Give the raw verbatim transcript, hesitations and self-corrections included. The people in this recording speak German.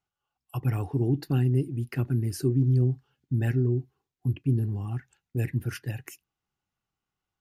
Aber auch Rotweine wie Cabernet Sauvignon, Merlot und Pinot Noir werden verstärkt.